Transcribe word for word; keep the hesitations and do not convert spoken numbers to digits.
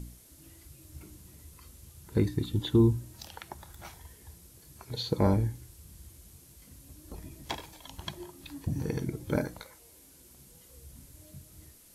PlayStation two on the side and the back.